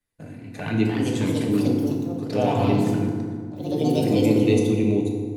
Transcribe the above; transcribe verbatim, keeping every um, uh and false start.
يعني كان عندي بلاي ستيشن اتنين، كنت بلعب عليه في ال- في الجيم بلاي ستوري مود.